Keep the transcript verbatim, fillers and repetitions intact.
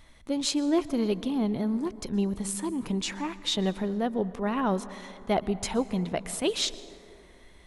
Then she lifted it again and looked at me with a sudden contraction of her level brows that betokened vexation.